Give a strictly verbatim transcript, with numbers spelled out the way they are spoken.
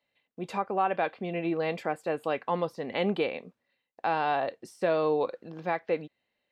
We talk a lot about community land trust as like almost an end game. Uh, so the fact that